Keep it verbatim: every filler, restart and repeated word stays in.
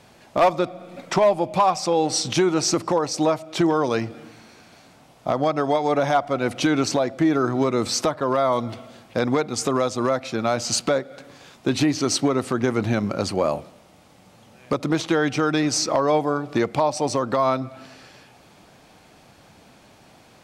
Of the twelve apostles, Judas, of course, left too early. I wonder what would have happened if Judas, like Peter, would have stuck around and witnessed the resurrection. I suspect that Jesus would have forgiven him as well. But the missionary journeys are over. The apostles are gone.